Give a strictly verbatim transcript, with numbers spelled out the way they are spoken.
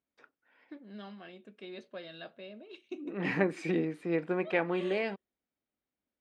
No, manito, ¿que vives por allá en la PM? Sí, cierto, me queda muy lejos.